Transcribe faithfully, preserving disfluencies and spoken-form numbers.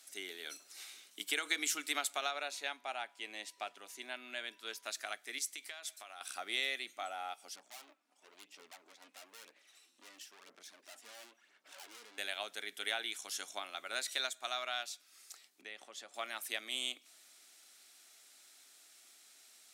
Castilla y León. Y quiero que mis últimas palabras sean para quienes patrocinan un evento de estas características, para Javier y para José Juan, mejor dicho, el Banco Santander, y en su representación Javier, el delegado territorial, y José Juan. La verdad es que las palabras de José Juan hacia mí